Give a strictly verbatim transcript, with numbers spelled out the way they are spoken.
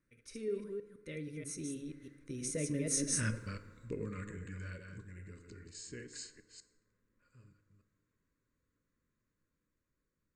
two. There you can see the segments. Uh, but we're not going to do that. We're going to go thirty-six.